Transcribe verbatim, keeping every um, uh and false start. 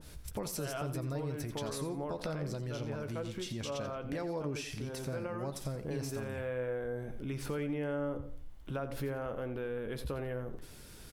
W Polsce spędzam najwięcej czasu, potem zamierzam odwiedzić jeszcze Białoruś, Litwę, Łotwę i Estonię. Lithuania, Latvia and Estonia.